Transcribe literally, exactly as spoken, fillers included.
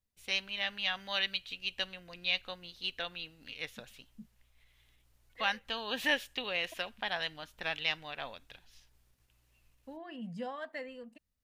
Dice, mira mi amor, mi chiquito, mi muñeco, mi hijito, mi... mi-". Eso así. ¿Cuánto usas tú eso para demostrarle amor a otros? Uy, yo te digo, ¿qué?